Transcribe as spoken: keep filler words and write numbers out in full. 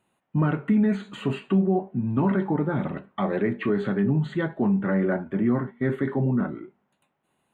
Martínez sostuvo no recordar haber hecho esa denuncia contra el anterior jefe comunal.